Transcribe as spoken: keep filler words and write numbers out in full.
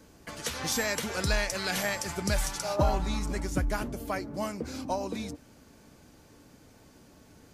Shad do a lad and la hat is the message. All these niggas I got to fight one. All these